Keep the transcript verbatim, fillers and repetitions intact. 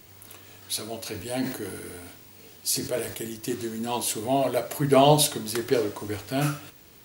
Nous savons très bien que ce n'est pas la qualité dominante. Souvent, la prudence, comme disait Pierre de Coubertin,